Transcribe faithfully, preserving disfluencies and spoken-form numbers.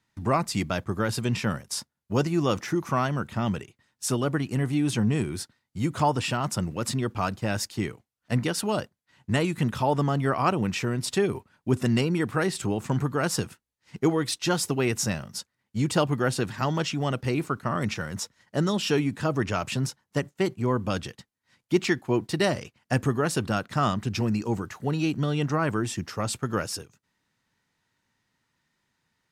Brought to you by Progressive Insurance. Whether you love true crime or comedy, celebrity interviews or news, you call the shots on what's in your podcast queue. And guess what? Now you can call them on your auto insurance too with the Name Your Price tool from Progressive. It works just the way it sounds. You tell Progressive how much you want to pay for car insurance, and they'll show you coverage options that fit your budget. Get your quote today at Progressive dot com to join the over twenty-eight million drivers who trust Progressive.